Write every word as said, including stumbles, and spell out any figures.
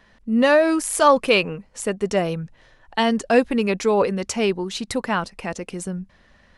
"No sulking," said the dame, and opening a drawer in the table she took out a catechism.